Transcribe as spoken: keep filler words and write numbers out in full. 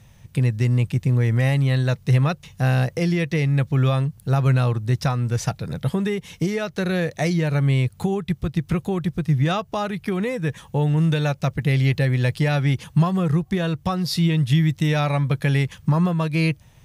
කෙනෙක් දෙන්නෙක් ඉතින් ඔය මෑනියන්ලත් එහෙමත් එලියට එන්න පුළුවන් ලබන අවුරුද්දේ ඡන්ද සටනට. හොඳේ ඒ අතර ඇයි අර මේ කෝටිපති ප්‍රකෝටිපති ව්‍යාපාරිකයෝ නේද? ඕන් උන්දලත් අපිට එලියට ඇවිල්ලා කියාවි මම රුපියල් පන්සීයෙන් ජීවිතය ආරම්භ කළේ මම මගේ